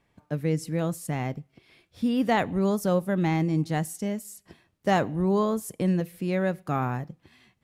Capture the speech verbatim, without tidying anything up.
of Israel said, "He that rules over men in justice, that rules in the fear of God,